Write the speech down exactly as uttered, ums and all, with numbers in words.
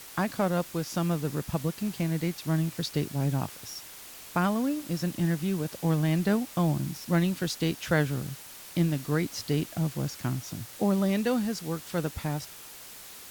I caught up with some of the Republican candidates running for statewide office. Following is an interview with Orlando Owens, running for state treasurer in the great state of Wisconsin. Orlando has worked for the past